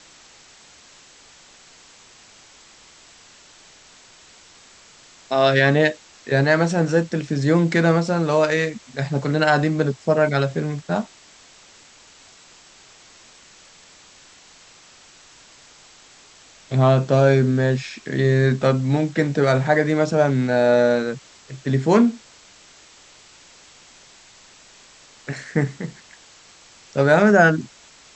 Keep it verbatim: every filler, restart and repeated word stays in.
اه يعني يعني مثلا زي التلفزيون كده مثلا، اللي هو ايه، احنا كلنا قاعدين بنتفرج على فيلم بتاع. اه طيب ماشي إيه، طب ممكن تبقى الحاجة دي مثلا آه، التليفون. طب يا عم ده